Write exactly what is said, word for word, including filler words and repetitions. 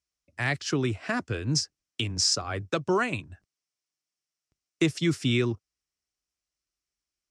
actually happens inside the brain. If you feel